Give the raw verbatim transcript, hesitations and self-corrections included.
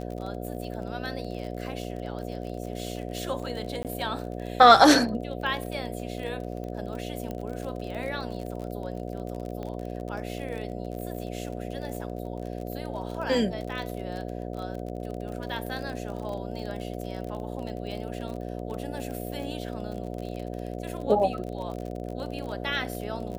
呃，自己可能慢慢的也开始了解了一些社社会的真相，啊，就发现其实很多事情不是说别人让你怎么做你就怎么做，而是你自己是不是真的想做。所以我后来在大学，嗯、呃，就比如说大三的时候那段时间，包括后面读研究生，我真的是非常的努力，就是我比我我比我大学要努